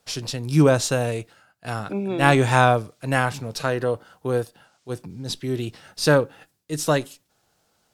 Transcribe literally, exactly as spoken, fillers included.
Washington, U S A. Uh, mm-hmm. Now you have a national title with with Miss Beauty. So it's like